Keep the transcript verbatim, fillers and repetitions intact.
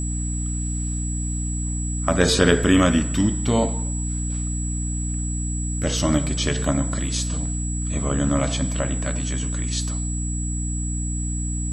ad essere prima di tutto persone che cercano Cristo e vogliono la centralità di Gesù Cristo.